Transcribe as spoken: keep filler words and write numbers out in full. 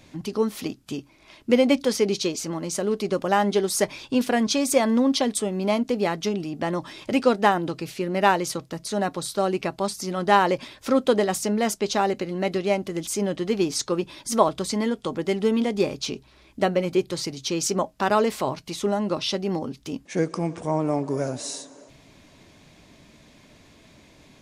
Conflitti. Benedetto sedicesimo, nei saluti dopo l'Angelus, in francese annuncia il suo imminente viaggio in Libano, ricordando che firmerà l'esortazione apostolica post-sinodale, frutto dell'Assemblea speciale per il Medio Oriente del Sinodo dei Vescovi, svoltosi nell'ottobre del duemiladieci. Da Benedetto sedicesimo, parole forti sull'angoscia di molti. Je comprends l'angoisse.